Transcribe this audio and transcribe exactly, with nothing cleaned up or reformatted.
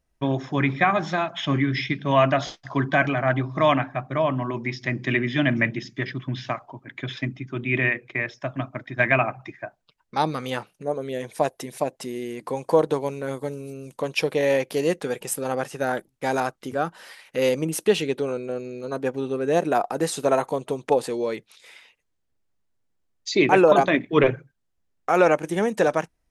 fuori casa, sono riuscito ad ascoltare la radiocronaca, però non l'ho vista in televisione e mi è dispiaciuto un sacco perché ho sentito dire che è stata una partita galattica. Mamma mia, mamma mia, infatti, infatti concordo con, con- con ciò che, che hai detto perché è stata una partita galattica e mi dispiace che tu non, non- non abbia potuto vederla. Adesso te la racconto un po' se vuoi. Sì, Allora, raccontami pure. allora praticamente la partita